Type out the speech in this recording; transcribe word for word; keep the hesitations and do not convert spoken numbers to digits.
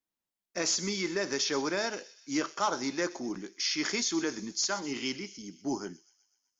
Asmi yella d acawrar, yeqqar di lakul, ccix-is ula d netta iɣil-it yebbuhel.